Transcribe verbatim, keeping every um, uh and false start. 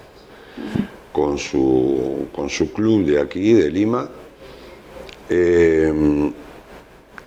con su, con su club de aquí, de Lima. Eh,